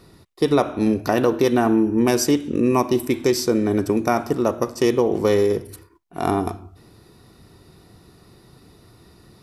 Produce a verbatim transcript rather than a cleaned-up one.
Thiết lập cái đầu tiên là message notification, này là chúng ta thiết lập các chế độ về uh,